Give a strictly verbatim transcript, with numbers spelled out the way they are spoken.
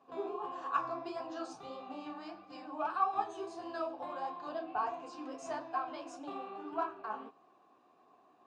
I could be and just be me with you. I want you to know all that good and bad, cause you accept that makes me who I am.